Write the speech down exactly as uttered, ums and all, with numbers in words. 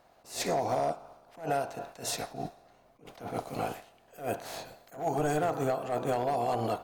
Siyuha ve la tettesi'u. Muttefekun aleyh. Evet, Ebu Hureyre radıyallahu anh